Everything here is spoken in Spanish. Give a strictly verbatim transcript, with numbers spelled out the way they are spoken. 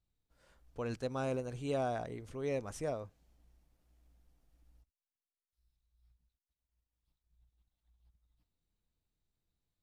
Por el tema de la energía influye demasiado.